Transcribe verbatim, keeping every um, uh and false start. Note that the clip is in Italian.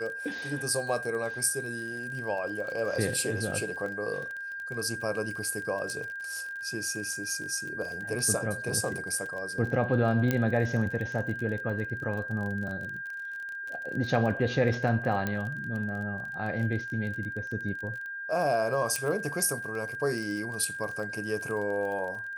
che tutto sommato era una questione di, di voglia. E beh, Sì, succede, esatto. succede quando, quando si parla di queste cose. Sì, sì, sì, sì, sì. Beh, Eh, interessante, purtroppo interessante sì. questa cosa. Purtroppo da bambini magari siamo interessati più alle cose che provocano un, diciamo, il piacere istantaneo, non no, a investimenti di questo tipo. Eh, no, sicuramente questo è un problema che poi uno si porta anche dietro